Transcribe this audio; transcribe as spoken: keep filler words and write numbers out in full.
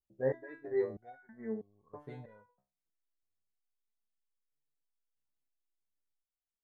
زي بدري وجافي ورافينيا.